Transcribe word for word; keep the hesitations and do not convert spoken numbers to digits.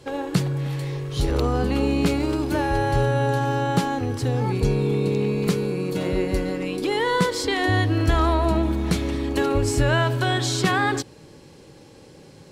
Surely you've learned to read it. You should know no sufficient.